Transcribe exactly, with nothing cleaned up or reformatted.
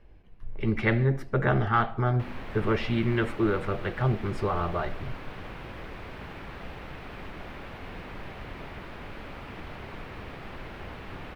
In Chemnitz begann Hartmann, für verschiedene frühe Fabrikanten zu arbeiten.